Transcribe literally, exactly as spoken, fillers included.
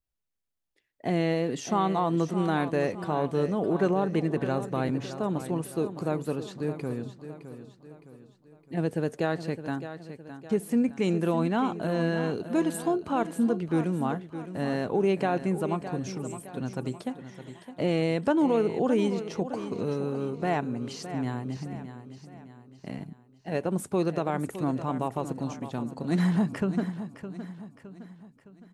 Ee, şu an Ee, şu anladım an nerede anladım nerede kaldığını. Oralar kaldığını. beni de biraz Oralar beni de baymıştı biraz ama sonrası baymıştı o ama kadar güzel sonrası o açılıyor kadar ki güzel oyun. açılıyor ki oyun. Evet evet, gerçekten. Kesinlikle indir oyna. Ee, böyle son partında bir bölüm var. Ee, oraya geldiğin zaman konuşuruz üstüne tabii ki. Ee, ben or orayı çok e, beğenmemiştim yani. Hani e, evet, ama spoiler da vermek istemiyorum. Tam daha fazla konuşmayacağım bu konuyla alakalı.